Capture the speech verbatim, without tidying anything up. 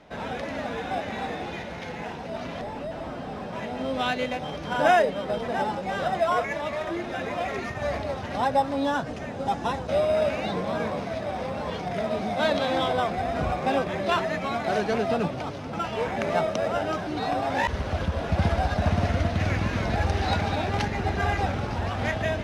चलो चलो चलो